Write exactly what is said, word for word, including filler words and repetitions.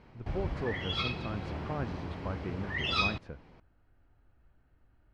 The Port Talker sometimes surprises us by being a bit lighter.